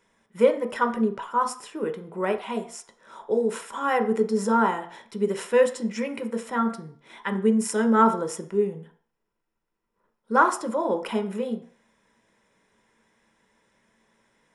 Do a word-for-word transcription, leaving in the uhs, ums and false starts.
Then the company passed through it in great haste, all fired with a desire to be the first to drink of the fountain and win so marvellous a boon. Last of all came Veen.